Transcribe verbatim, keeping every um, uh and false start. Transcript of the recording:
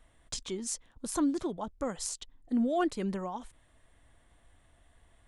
teaches was some little what burst, and warned him thereof.